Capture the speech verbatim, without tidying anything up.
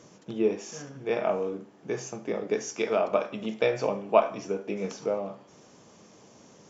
yes then I will that's something I will get scared lah but it depends on what is the thing as well lah